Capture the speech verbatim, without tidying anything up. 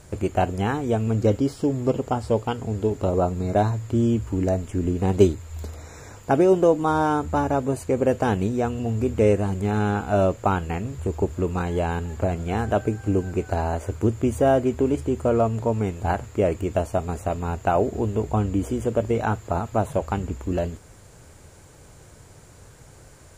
sekitarnya yang menjadi sumber pasokan untuk bawang merah di bulan Juli nanti. Tapi untuk para bosku petani yang mungkin daerahnya eh, panen cukup lumayan banyak tapi belum kita sebut, bisa ditulis di kolom komentar biar kita sama-sama tahu untuk kondisi seperti apa pasokan di bulan